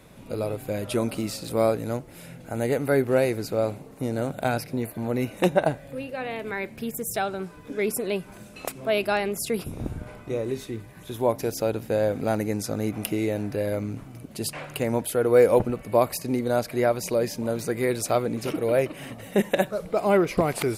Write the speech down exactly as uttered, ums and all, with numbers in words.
a lot of uh, junkies as well, you know, and they're getting very brave as well, you know, asking you for money. We got um, our pizza stolen recently by a guy on the street. Yeah, literally. Just walked outside of uh, Lanigan's on Eden Quay and um, just came up straight away, opened up the box, didn't even ask could he have a slice, and I was like, here, just have it, and he took it away. but, but Irish writers